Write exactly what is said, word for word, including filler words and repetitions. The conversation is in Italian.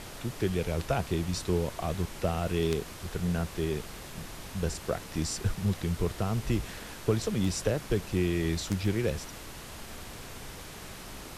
tutte le realtà che hai visto adottare determinate best practice molto importanti, quali sono gli step che suggeriresti?